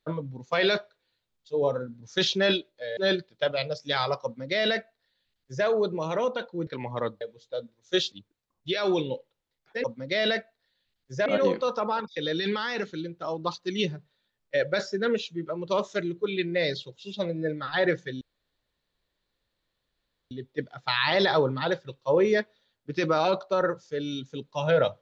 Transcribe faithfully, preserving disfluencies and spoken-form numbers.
تهتم ببروفايلك، صور بروفيشنال، تتابع الناس ليها علاقه بمجالك، تزود مهاراتك والمهارات دي بوستات بروفيشنال. دي اول نقطه بمجالك. زي نقطه طبعا خلال المعارف اللي انت اوضحت ليها، بس ده مش بيبقى متوفر لكل الناس، وخصوصا ان المعارف اللي بتبقى فعاله او المعارف القويه بتبقى اكتر في في القاهره.